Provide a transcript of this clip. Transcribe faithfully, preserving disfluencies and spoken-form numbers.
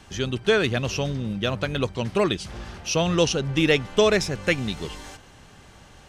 de ustedes ya no son, ya no están en los controles, son los directores técnicos.